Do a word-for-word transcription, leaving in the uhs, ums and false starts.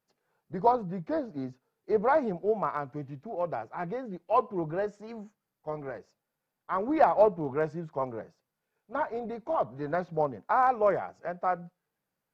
Because the case is Ibrahim Omar and twenty-two others against the All Progressive Congress. And we are All Progressives Congress. Now, in the court the next morning, our lawyers entered